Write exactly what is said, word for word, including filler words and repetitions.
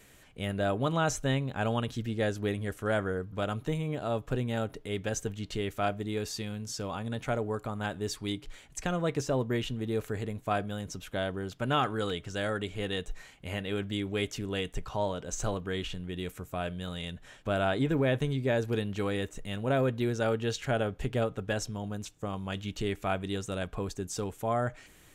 And uh, one last thing, I don't want to keep you guys waiting here forever, but I'm thinking of putting out a best of G T A five video soon, so I'm going to try to work on that this week. It's kind of like a celebration video for hitting five million subscribers, but not really, because I already hit it, and it would be way too late to call it a celebration video for five million. But uh, either way, I think you guys would enjoy it, and what I would do is I would just try to pick out the best moments from my G T A five videos that I've posted so far,